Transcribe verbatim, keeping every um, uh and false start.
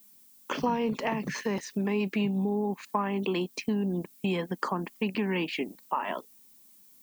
Client access may be more finely tuned via the configuration file.